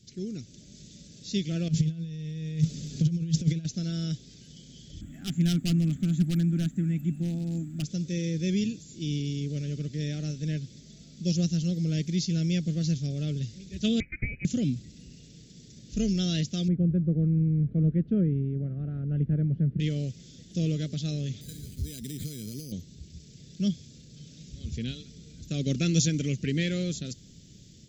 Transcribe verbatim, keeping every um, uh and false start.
que una. Sí, claro, al final eh, pues hemos visto que la Astana, al final cuando las cosas se ponen duras, tiene un equipo bastante débil y bueno, yo creo que ahora tener dos bazas, ¿no? Como la de Chris y la mía, pues va a ser favorable. De todo From. From, nada, he estado muy contento con, con lo que he hecho y bueno, ahora analizaremos en frío todo lo que ha pasado hoy. Chris hoy, desde luego. No. no. Al final ha estado cortándose entre los primeros.